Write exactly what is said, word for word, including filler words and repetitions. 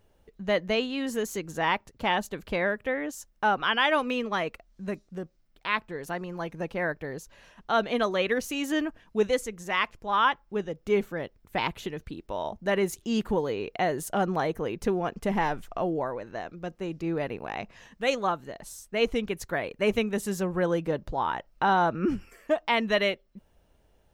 that they use this exact cast of characters, um, and I don't mean like the the actors, I mean like the characters, um, in a later season with this exact plot with a different faction of people that is equally as unlikely to want to have a war with them, but they do anyway. They love this. They think it's great. They think this is a really good plot, um, and that it